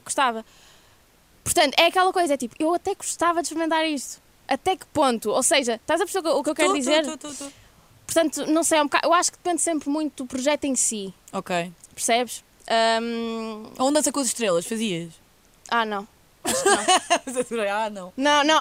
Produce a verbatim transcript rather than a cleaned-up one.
gostava. Portanto, é aquela coisa, é tipo, eu até gostava de experimentar isto. Até que ponto? Ou seja, estás a perceber o que eu quero tu, dizer? Tu, tu, tu, tu. Portanto, não sei, é um bocado, eu acho que depende sempre muito do projeto em si. Ok. Percebes? Um... Ou Dança com as Estrelas, fazias? Ah, não. Acho que não. ah, não. Não, não,